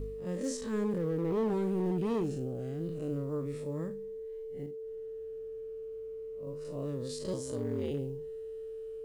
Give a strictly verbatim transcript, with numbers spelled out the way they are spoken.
Uh, this time there were many more human beings in the land than there were before, and oh, well, there were still some remaining.